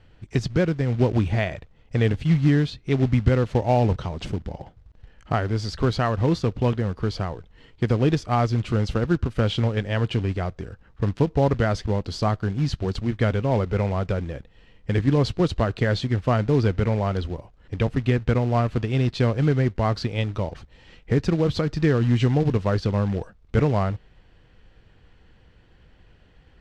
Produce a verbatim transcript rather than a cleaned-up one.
It's better than what we had. And in a few years, it will be better for all of college football. Hi, this is Chris Howard, host of Plugged In with Chris Howard. Get the latest odds and trends for every professional and amateur league out there. From football to basketball to soccer and esports, we've got it all at bet online dot net. And if you love sports podcasts, you can find those at BetOnline as well. And don't forget BetOnline for the N H L, M M A, boxing, and golf. Head to the website today or use your mobile device to learn more. BetOnline.